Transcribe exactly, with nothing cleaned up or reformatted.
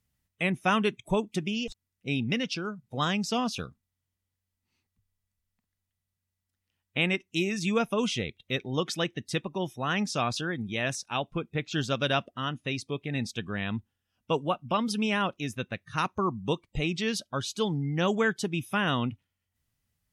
and found it, quote, to be a miniature flying saucer. And it is U F O-shaped. It looks like the typical flying saucer, and yes, I'll put pictures of it up on Facebook and Instagram. But what bums me out is that the copper book pages are still nowhere to be found,